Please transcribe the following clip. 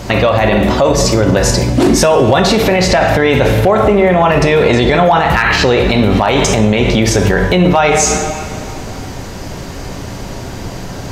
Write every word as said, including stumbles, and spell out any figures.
and go ahead and post your listing. So once you finish step three, the fourth thing you're gonna wanna do is you're gonna wanna actually invite and make use of your invites.